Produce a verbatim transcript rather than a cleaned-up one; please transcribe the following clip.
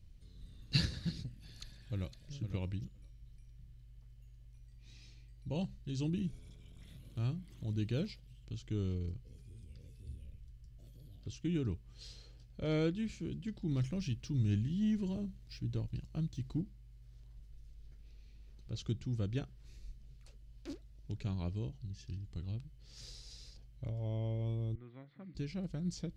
Voilà, c'est plus rapide. Bon, les zombies. Hein, on dégage. Parce que... Parce que YOLO. Euh, du, du coup, maintenant j'ai tous mes livres. Je vais dormir un petit coup. Parce que tout va bien. Aucun ravort, mais c'est pas grave. Euh, nous en sommes déjà à vingt-sept